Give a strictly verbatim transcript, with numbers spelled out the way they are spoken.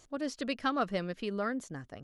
What is to become of him if he learns nothing?